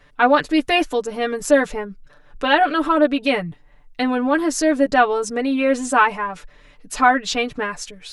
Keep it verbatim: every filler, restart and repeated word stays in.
I want to be faithful to him and serve him, but I don't know how to begin. And when one has served the devil as many years as I have, it's hard to change masters.